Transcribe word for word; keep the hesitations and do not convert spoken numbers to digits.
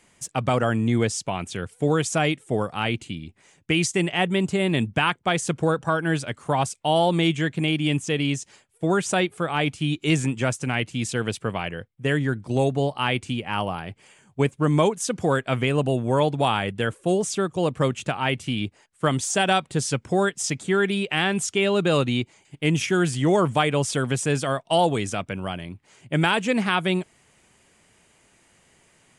about our newest sponsor, Foresight for I T. Based in Edmonton and backed by support partners across all major Canadian cities, Foresight for I T isn't just an I T service provider. They're your global I T ally. With remote support available worldwide, their full-circle approach to I T, from setup to support, security, and scalability, ensures your vital services are always up and running. Imagine having